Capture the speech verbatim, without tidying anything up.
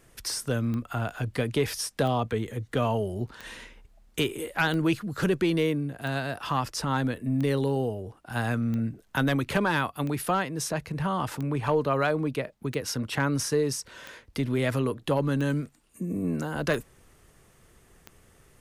them uh, a gifts Derby a goal. It, and we, we could have been in uh, half time at nil all, um, and then we come out and we fight in the second half and we hold our own. We get we get some chances. Did we ever look dominant? No, I don't.